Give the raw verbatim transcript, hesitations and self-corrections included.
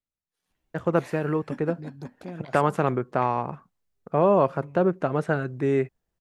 تاخدها بسعر لقطة كده. من الدكان خدتها مثلا وحشتني. ببتاع اه خدتها مم. ببتاع مثلا قد ايه،